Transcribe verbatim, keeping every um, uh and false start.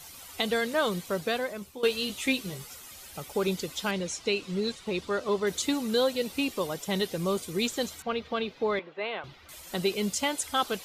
and are known for better employee treatment. According to China's state newspaper, over two million people attended the most recent twenty twenty-four exam, and the intense competition